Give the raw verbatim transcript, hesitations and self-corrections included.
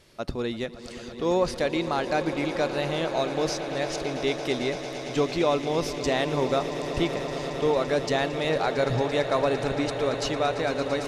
बात हो रही है। तो स्टडी इन माल्टा भी डील कर रहे हैं ऑलमोस्ट नेक्स्ट इनटेक के लिए, जो कि ऑलमोस्ट जैन होगा। ठीक है, तो अगर जैन में अगर हो गया कवर इधर बीच तो अच्छी बात है, अदरवाइज